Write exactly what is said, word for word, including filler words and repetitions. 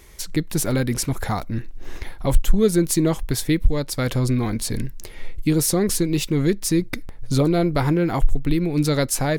gibt es allerdings noch Karten. Auf Tour sind sie noch bis Februar zweitausendneunzehn. Ihre Songs sind nicht nur witzig, sondern behandeln auch Probleme unserer Zeit